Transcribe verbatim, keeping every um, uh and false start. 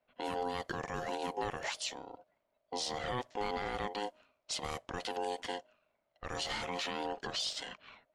Jenom jako rohy jednorožců. Zhltne národy, své protivníky, rozhrožují jim kosti,